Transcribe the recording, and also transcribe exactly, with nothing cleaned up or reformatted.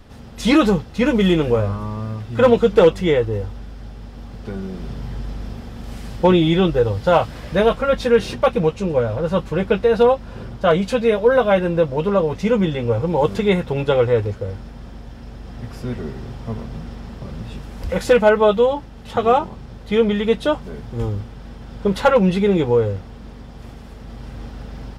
뒤로 더 뒤로 밀리는 거예요. 아, 그러면 그때 어떻게 해야 돼요? 그때는 본인 이론대로. 자, 내가 클러치를 십밖에 못 준 거야. 그래서 브레이크를 떼서 자 이 초 뒤에 올라가야 되는데 못 올라가고 뒤로 밀린 거야. 그러면 어떻게 해, 동작을 해야 될까요? 엑셀을 밟아도 엑셀 밟아도 차가 뒤로 밀리겠죠? 네. 음. 그럼 차를 움직이는 게 뭐예요?